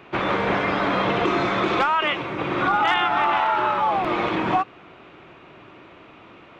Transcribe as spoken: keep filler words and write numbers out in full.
Got it! Damn it!